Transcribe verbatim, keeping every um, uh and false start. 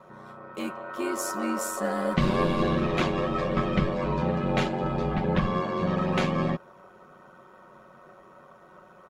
इक्कीसवीं सदी